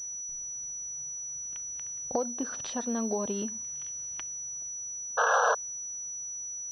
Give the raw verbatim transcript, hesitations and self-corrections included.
отдых в черногории